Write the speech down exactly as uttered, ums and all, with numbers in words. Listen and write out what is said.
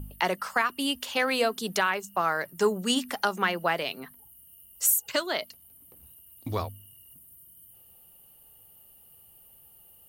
at a crappy karaoke dive bar the week of my wedding. Spill it. Well,